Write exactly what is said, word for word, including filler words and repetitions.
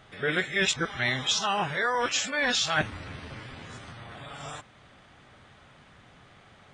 Really is the place now, Harold Smith.